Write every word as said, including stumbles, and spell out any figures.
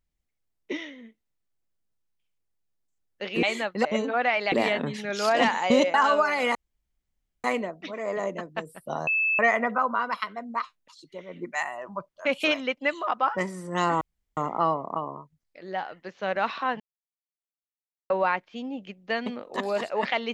غير عنب، لا الورق لا يعني انه الورق لا هو ورق عنب، ورق العنب بس ورق عنب بقى ومعاه حمام محشي كمان بيبقى الاتنين مع بعض بس. اه اه اه لا بصراحة جوعتيني جدا وخليتيني